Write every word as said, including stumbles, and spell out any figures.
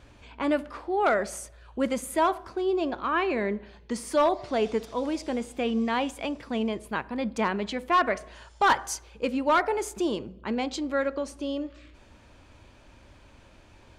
And of course, with a self-cleaning iron, the sole plate that's always going to stay nice and clean, and it's not going to damage your fabrics. But if you are going to steam, I mentioned vertical steam,